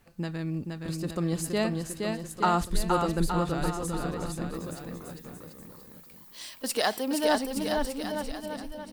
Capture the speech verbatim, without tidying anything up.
nevím, nevím, prostě v tom městě, v městě a způsobil tam ten půl. Počkej, a ty mi teda řekni,